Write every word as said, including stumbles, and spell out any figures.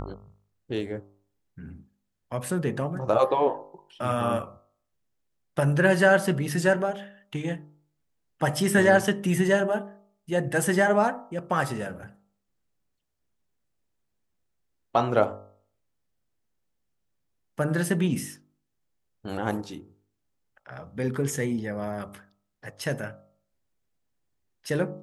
ठीक है। ऑप्शन देता हूँ मैं। बताओ तो। हाँ। पंद्रह हजार से बीस हजार बार, ठीक है, पच्चीस हजार हम्म। से तीस हजार बार, या दस हजार बार, या पांच हजार बार। पंद्रह। पंद्रह से बीस। हाँ जी। आ, बिल्कुल सही जवाब। अच्छा था। चलो।